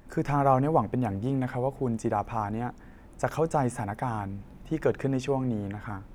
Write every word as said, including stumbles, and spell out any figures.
คือทางเราเนี่ยหวังเป็นอย่างยิ่งนะคะว่าคุณจิดาภาเนี่ยจะเข้าใจสถานการณ์ที่เกิดขึ้นในช่วงนี้นะคะ